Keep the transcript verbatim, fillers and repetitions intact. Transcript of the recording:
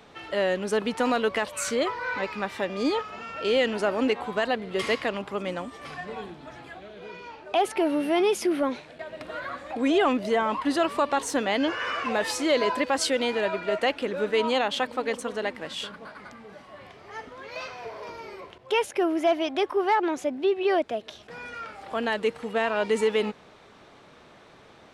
Euh, nous habitons dans le quartier avec ma famille et nous avons découvert la bibliothèque en nous promenant. Est-ce que vous venez souvent ? Oui, on vient plusieurs fois par semaine. Ma fille, elle est très passionnée de la bibliothèque, elle veut venir à chaque fois qu'elle sort de la crèche. Qu'est-ce que vous avez découvert dans cette bibliothèque ? On a découvert des événements.